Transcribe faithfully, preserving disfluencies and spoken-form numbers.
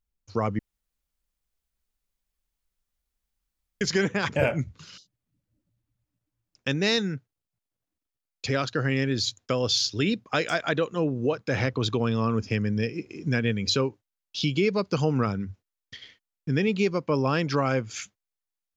Robbie. It's going to happen. Yeah. And then Teoscar Hernandez fell asleep. I, I I don't know what the heck was going on with him in the in that inning. So he gave up the home run, and then he gave up a line drive